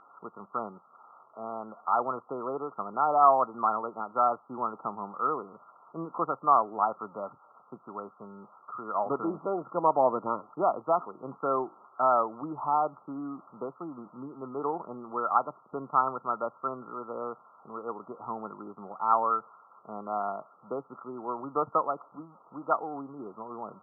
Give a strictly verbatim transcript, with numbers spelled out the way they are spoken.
with some friends. And I wanted to stay later because I'm a night owl. I didn't mind a late night drive. She wanted to come home earlier. And, of course, that's not a life or death situation, career altering. But these things come up all the time. Yeah, exactly. And so uh, we had to basically meet in the middle, and where I got to spend time with my best friends that were there, and we were able to get home at a reasonable hour. And uh, basically, where we both felt like we, we got what we needed, what we wanted.